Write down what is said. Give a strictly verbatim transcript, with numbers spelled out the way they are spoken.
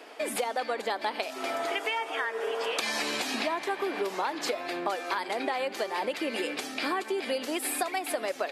ज्यादा बढ़ जाता है। कृपया ध्यान दीजिए। यात्रा को रोमांचक और आनंददायक बनाने के लिए भारतीय रेलवे समय समय पर